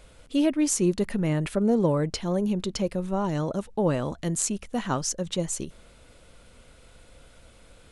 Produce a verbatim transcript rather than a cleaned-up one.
He had received a command from the Lord telling him to take a vial of oil and seek the house of Jesse.